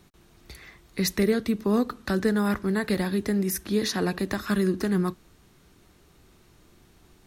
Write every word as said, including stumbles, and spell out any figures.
Estereotipook kalte nabarmenak eragiten dizkie salaketa jarri duten emakumeei.